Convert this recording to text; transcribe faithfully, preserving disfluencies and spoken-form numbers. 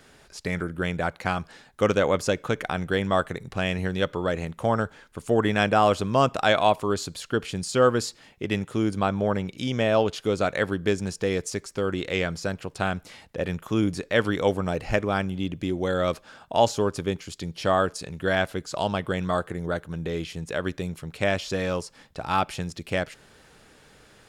standard grain dot com. Go to that website, click on Grain Marketing Plan here in the upper right-hand corner. For forty-nine dollars a month, I offer a subscription service. It includes my morning email, which goes out every business day at six thirty a.m. Central Time. That includes every overnight headline you need to be aware of, all sorts of interesting charts and graphics, all my grain marketing recommendations, everything from cash sales to options to capture.